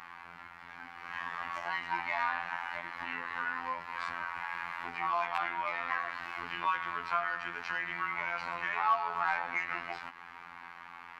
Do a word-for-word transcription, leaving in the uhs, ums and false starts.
Would you like to, uh, would you like to retire to the trading room and escapade?